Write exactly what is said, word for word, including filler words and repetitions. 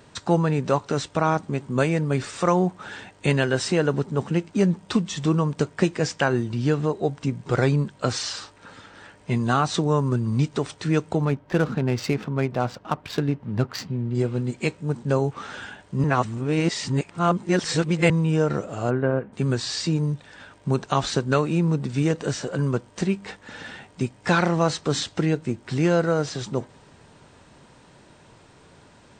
kom en die dokters praat met my en my vrou en hulle sê hulle moet nog net een toets doen om te kyk as daar lewe op die brein is. En na so 'n minuut of twee kom hy terug en hy sê vir my, daar's absoluut niks lewe nie. Ek moet nou na wees, nie gaan neer, hulle die masjien moet afsit. Nou, u moet weet, is in matriek, die kar was bespreek, die klere is, is nog